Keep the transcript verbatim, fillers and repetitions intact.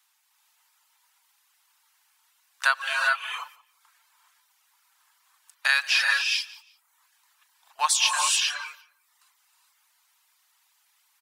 W H question